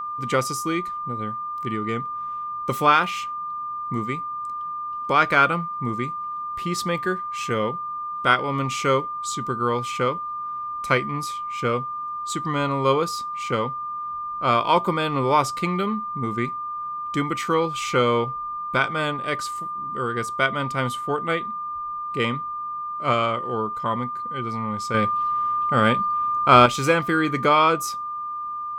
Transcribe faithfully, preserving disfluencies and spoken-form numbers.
The Justice League, another video game. The Flash, movie. Black Adam, movie. Peacemaker, show. Batwoman, show. Supergirl, show. Titans, show. Superman and Lois, show. Uh, Aquaman and the Lost Kingdom, movie. Doom Patrol, show. Batman X, or I guess Batman times Fortnite, game. Uh, or comic. It doesn't really say. Alright. Uh, Shazam! Fury of the Gods.